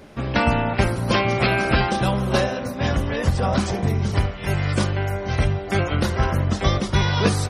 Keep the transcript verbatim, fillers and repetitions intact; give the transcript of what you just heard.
Don't let a memory talk to me.